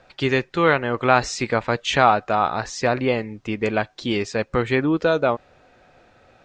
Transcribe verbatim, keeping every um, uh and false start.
L'architettura neoclassica facciata a salienti della chiesa è preceduta da